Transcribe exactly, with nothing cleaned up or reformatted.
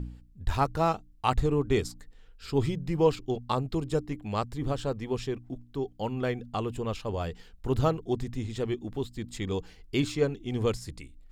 ঢাকা, আঠারো ডেস্ক, শহীদ দিবস ও আন্তর্জাতিক মাতৃভাষা দিবসের উক্ত অনলাইন আলোচনা সভায় প্রধান অতিথি হিসেবে উপস্থিত ছিল এশিয়ান ইউনিভার্সিটি